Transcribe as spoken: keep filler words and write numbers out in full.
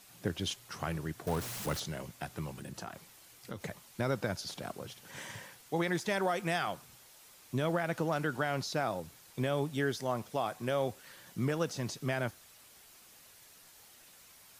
They're just trying to report what's known at the moment in time. Okay, now that that's established. What we understand right now, no radical underground cell, no years-long plot, no militant manifesto